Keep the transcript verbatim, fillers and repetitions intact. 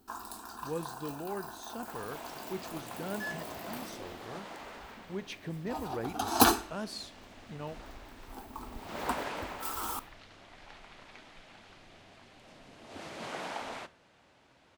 was the Lord's Supper, which was done at Passover, which commemorates us, you know,